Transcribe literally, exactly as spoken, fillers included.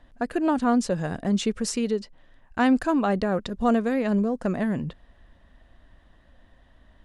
I could not answer her, and she proceeded, I am come, I doubt, upon a very unwelcome errand.